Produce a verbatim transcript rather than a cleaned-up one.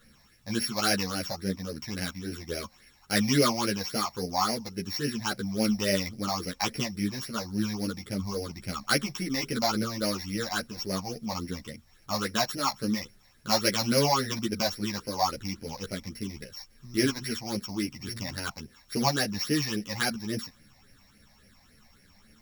And this is what I did when I stopped drinking over two and a half years ago. I knew I wanted to stop for a while, but the decision happened one day when I was like, I can't do this, and I really want to become who I want to become. I can keep making about a million dollars a year at this level when I'm drinking. I was like, that's not for me. And I was like, I'm no longer going to be the best leader for a lot of people if I continue this. Mm-hmm. Even if it's just once a week, it just can't happen. So when that decision, it happens in instant.